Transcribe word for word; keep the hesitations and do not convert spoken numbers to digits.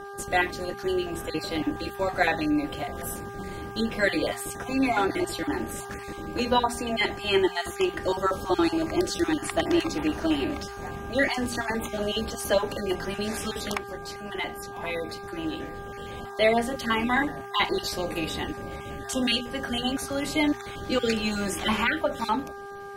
back to the cleaning station before grabbing new kits. Be courteous. Clean your own instruments. We've all seen that pan in the sink overflowing with instruments that need to be cleaned. Your instruments will need to soak in the cleaning solution for two minutes prior to cleaning. There is a timer at each location. To make the cleaning solution, you will use a half a pump